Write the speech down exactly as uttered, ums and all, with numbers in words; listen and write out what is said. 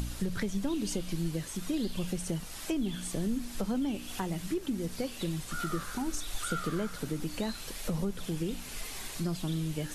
Le président de cette université, le professeur Emerson, remet à la bibliothèque de l'Institut de France cette lettre de Descartes retrouvée dans son université.